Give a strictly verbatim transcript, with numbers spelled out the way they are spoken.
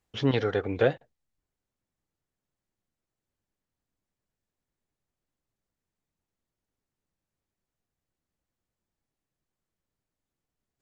무슨 일을 해, 근데?